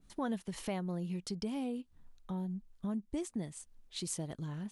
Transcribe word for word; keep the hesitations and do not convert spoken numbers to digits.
one of the family here today on, on business, she said at last.